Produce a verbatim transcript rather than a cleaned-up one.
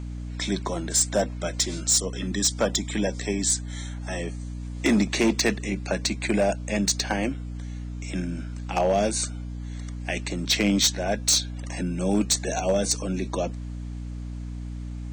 click on the start button. So in this particular case, I've indicated a particular end time in hours. I can change that and note the hours only go up